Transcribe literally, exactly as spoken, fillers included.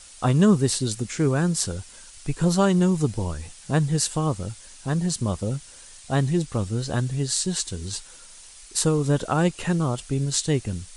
I know this is the true answer, because I know the boy, and his father, and his mother, and his brothers and his sisters, so that I cannot be mistaken.